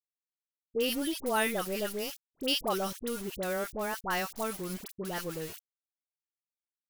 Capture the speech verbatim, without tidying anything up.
এইবুলি কোৱাৰ লগে লগে সেই কলহটোৰ ভিতৰৰ পৰা পায়সৰ গোন্ধ ওলাবলৈ